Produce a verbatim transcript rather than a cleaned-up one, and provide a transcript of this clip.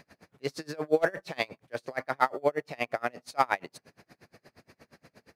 This is a water tank, just like a hot water tank on its side. It's